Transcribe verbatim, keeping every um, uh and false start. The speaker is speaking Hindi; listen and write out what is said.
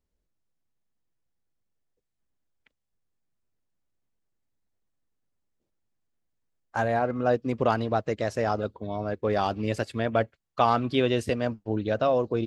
अरे यार मतलब इतनी पुरानी बातें कैसे याद रखूंगा, मेरे को याद नहीं है सच में, बट काम की वजह से मैं भूल गया था, और कोई